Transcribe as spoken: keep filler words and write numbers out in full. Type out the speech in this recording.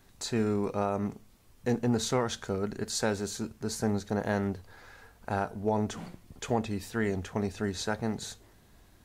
to, um, in, in the source code, it says it's, this thing is going to end at one twenty-three and twenty-three seconds.